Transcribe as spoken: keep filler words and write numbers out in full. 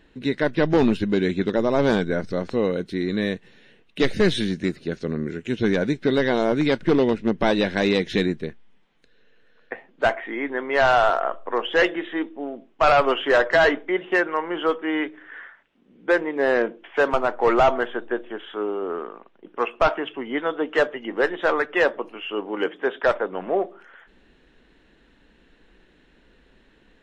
και κάποια μπόνους στην περιοχή. Το καταλαβαίνετε αυτό, αυτό έτσι είναι. Και χθες συζητήθηκε αυτό νομίζω. Και στο διαδίκτυο λέγανε δηλαδή για ποιο λόγο με πάλια χαΐα εξαιρείται. Εντάξει, είναι μια προσέγγιση που παραδοσιακά υπήρχε. Νομίζω ότι δεν είναι θέμα να κολλάμε σε τέτοιες οι προσπάθειες που γίνονται και από την κυβέρνηση αλλά και από τους βουλευτές κάθε νομού